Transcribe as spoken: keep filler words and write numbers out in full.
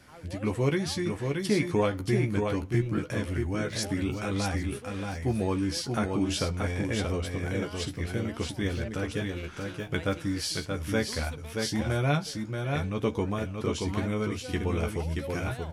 κυκλοφορήσει και η Khruangbin με το People Everywhere Still Alive που μόλις ακούσαμε εδώ στον αέρα του City εφ εμ είκοσι τρία λεπτάκια μετά τις δέκα σήμερα, ενώ το κομμάτι το συγκεκριμένο δεν έχει και πολλά φωνητικά.